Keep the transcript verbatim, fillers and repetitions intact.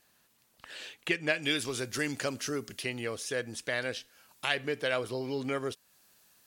Getting that news was a dream come true, Patino said in Spanish. I admit that I was a little nervous.